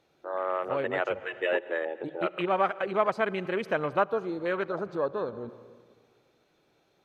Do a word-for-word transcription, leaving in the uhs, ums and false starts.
No, no Joder, tenía macho. referencia de ese, de ese dato. Iba, a, iba a basar mi entrevista en los datos y veo que te los han chivado todos.